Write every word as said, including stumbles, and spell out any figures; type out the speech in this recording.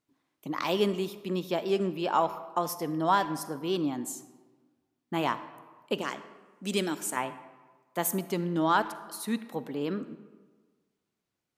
Denn eigentlich bin ich ja irgendwie auch aus dem Norden Sloweniens. Naja, egal, wie dem auch sei. Das mit dem Nord-Süd-Problem,